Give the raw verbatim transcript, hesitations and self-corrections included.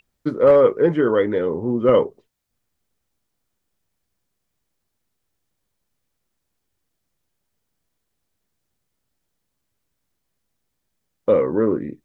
is uh, injured right now. Who's out? Oh, really?